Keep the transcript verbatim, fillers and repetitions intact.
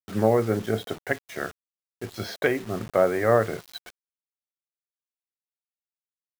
more than just a picture. It's a statement by the artist.